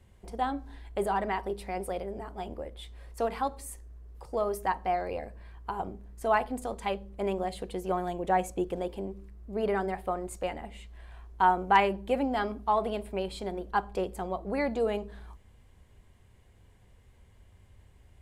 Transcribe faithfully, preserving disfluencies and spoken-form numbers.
to them is automatically translated in that language. So it helps close that barrier. Um, so I can still type in English, which is the only language I speak, and they can read it on their phone in Spanish. Um, by giving them all the information and the updates on what we're doing,